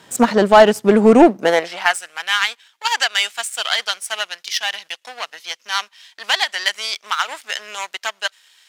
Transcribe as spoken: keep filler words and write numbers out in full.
تسمح للفيروس بالهروب من الجهاز المناعي، وهذا ما يفسر أيضا سبب انتشاره بقوة بفيتنام، البلد الذي معروف بأنه بيطبق